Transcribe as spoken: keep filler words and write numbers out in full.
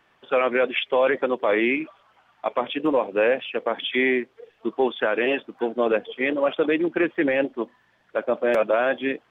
Será uma virada histórica no país, a partir do Nordeste, a partir do povo cearense, do povo nordestino, mas também de um crescimento da campanha Haddad